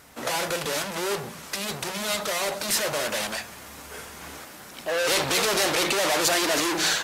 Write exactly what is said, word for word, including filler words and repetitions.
Kargil dam वो दुनिया का तीसरा बड़ा डैम है। एक ब्रेकिंग ब्रेक के बाद वापस आएंगे नाज़रीन।